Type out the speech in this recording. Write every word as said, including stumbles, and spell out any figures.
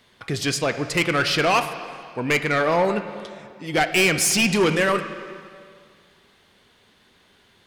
Because just like we're taking our shit off, we're making our own. You got A M C doing their own.